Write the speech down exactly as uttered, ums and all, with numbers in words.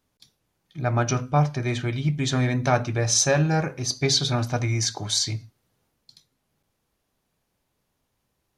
La maggior parte dei suoi libri sono diventati best-seller e spesso sono stati discussi.